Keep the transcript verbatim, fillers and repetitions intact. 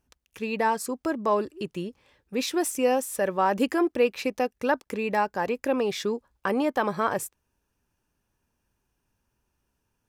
क्रीडा super Bowl इति विश्वस्य सर्वाधिकं प्रेक्षित क्लब् क्रीडा कार्यक्रमेषु अन्यतमः अस्ति।